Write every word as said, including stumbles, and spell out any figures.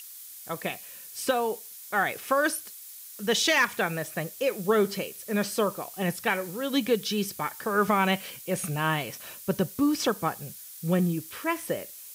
Okay, so, all right, first, the shaft on this thing, it rotates in a circle, and it's got a really good G-spot curve on it. It's nice. But the booster button, when you press it,